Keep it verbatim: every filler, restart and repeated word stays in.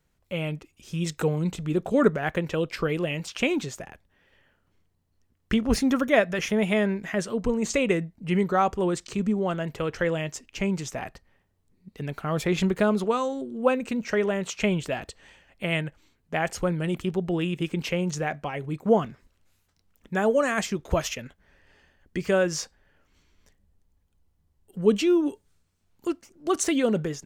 And he's going to be the quarterback until Trey Lance changes that. People seem to forget that Shanahan has openly stated Jimmy Garoppolo is Q B one until Trey Lance changes that. And the conversation becomes, well, when can Trey Lance change that? And that's when many people believe he can change that by week one. Now, I want to ask you a question, because would you, let's say you own a business.